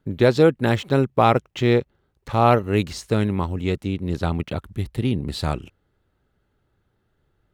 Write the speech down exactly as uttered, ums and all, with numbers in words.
Desert national park چھےٚ تھار ریگِستٲنی ماحولیٲتی نظامٕچ اکھ بہترین مثال۔